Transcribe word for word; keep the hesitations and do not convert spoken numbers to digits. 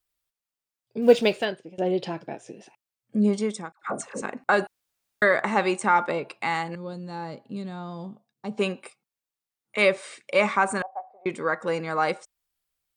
Which makes sense because I did talk about suicide. You do talk about suicide. A heavy topic, and one that, you know, I think if it hasn't affected you directly in your life,